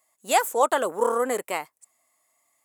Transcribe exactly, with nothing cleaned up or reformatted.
ஏன் போட்டோல உருன்னு இருக்க?